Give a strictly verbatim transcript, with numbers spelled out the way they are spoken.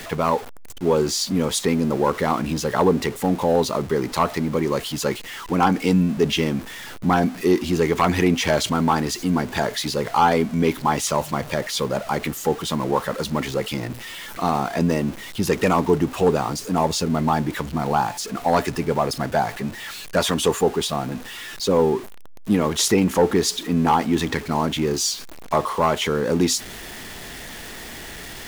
about was, you know, staying in the workout, and he's like, I wouldn't take phone calls, I would barely talk to anybody. Like, he's like, when I'm in the gym, my it, he's like, if I'm hitting chest, my mind is in my pecs. He's like, I make myself my pecs so that I can focus on my workout as much as I can. Uh, and then he's like, then I'll go do pull downs, and all of a sudden my mind becomes my lats, and all I can think about is my back, and that's what I'm so focused on. And so, you know, staying focused and not using technology as a crutch, or at least